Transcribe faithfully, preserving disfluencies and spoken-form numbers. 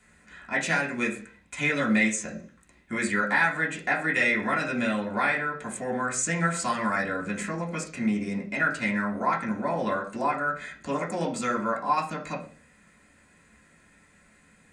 I chatted with Taylor Mason, who is your average, everyday, run-of-the-mill writer, performer, singer-songwriter, ventriloquist comedian, entertainer, rock and roller, blogger, political observer, author, pub...